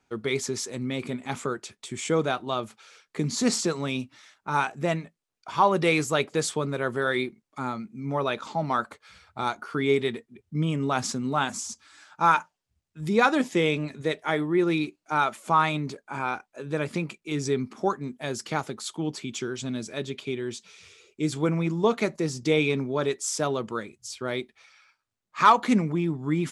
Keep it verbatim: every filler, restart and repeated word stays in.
basis and make an effort to show that love consistently, uh, then holidays like this one that are very um, more like Hallmark uh, created mean less and less. Uh, the other thing that I really uh, find uh, that I think is important as Catholic school teachers and as educators is when we look at this day and what it celebrates, right? How can we